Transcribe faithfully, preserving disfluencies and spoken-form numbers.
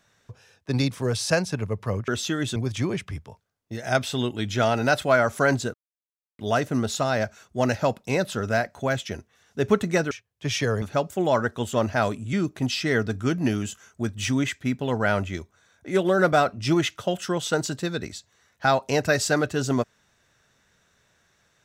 the need for a sensitive approach or a series with Jewish people. Yeah, absolutely, John. And that's why our friends at Life in Messiah want to help answer that question. They put together to sharing helpful articles on how you can share the good news with Jewish people around you. You'll learn about Jewish cultural sensitivities, how anti-Semitism